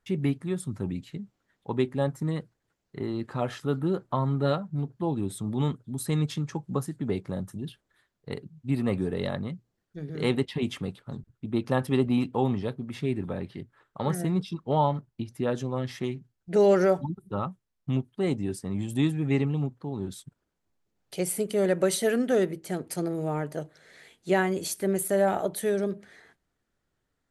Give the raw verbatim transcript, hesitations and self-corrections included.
bir şey bekliyorsun tabii ki. O beklentini e, karşıladığı anda mutlu oluyorsun. Bunun bu senin için çok basit bir beklentidir. E, birine göre yani. Hı hı. Evde çay içmek. Hani bir beklenti bile değil olmayacak bir bir şeydir belki. Ama Evet. senin için o an ihtiyacın olan şey Doğru. da mutlu ediyor seni. Yüzde yüz bir verimli mutlu oluyorsun. Kesinlikle öyle. Başarının da öyle bir tan- tanımı vardı. Yani işte mesela atıyorum